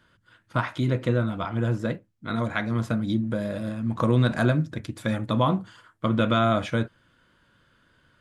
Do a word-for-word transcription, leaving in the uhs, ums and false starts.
فاحكي لك كده انا بعملها ازاي. انا اول حاجه مثلا بجيب آه، مكرونه القلم، انت اكيد فاهم طبعا. ببدا بقى شويه